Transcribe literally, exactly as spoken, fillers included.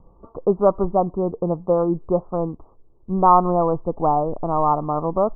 is represented in a very different, non-realistic way in a lot of Marvel books.